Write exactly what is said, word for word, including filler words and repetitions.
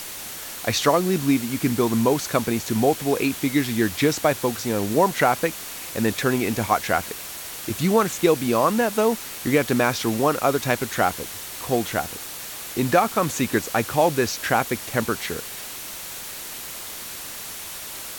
I strongly believe that you can build most companies to multiple eight figures a year just by focusing on warm traffic and then turning it into hot traffic. If you want to scale beyond that though, you're going to have to master one other type of traffic, cold traffic. In Dot-Com Secrets, I called this traffic temperature.